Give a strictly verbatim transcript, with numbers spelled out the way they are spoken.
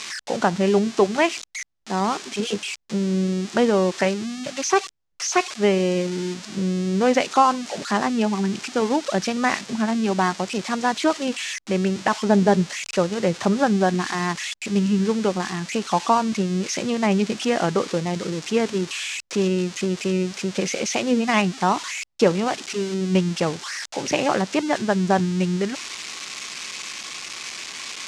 cũng cảm thấy lúng túng ấy. Đó, thế thì um, bây giờ cái những cái sách sách về um, nuôi dạy con cũng khá là nhiều, hoặc là những cái group ở trên mạng cũng khá là nhiều, bà có thể tham gia trước đi để mình đọc dần dần, kiểu như để thấm dần dần là à mình hình dung được là à khi có con thì sẽ như này như thế kia, ở độ tuổi này độ tuổi kia thì thì thì thì thì, thì sẽ sẽ như thế này. Đó, kiểu như vậy thì mình kiểu cũng sẽ gọi là tiếp nhận dần dần, mình đến lúc